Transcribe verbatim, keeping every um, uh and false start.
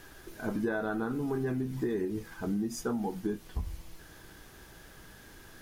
Abyarana n'umunyamideli Hamisa Mobetto.